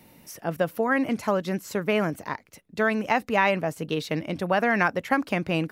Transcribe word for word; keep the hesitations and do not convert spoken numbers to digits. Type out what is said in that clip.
of the Foreign Intelligence Surveillance Act during the F B I investigation into whether or not the Trump campaign